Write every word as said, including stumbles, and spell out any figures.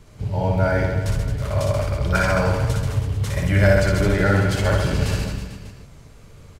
all night, uh, loud, and you had to really earn the stripes.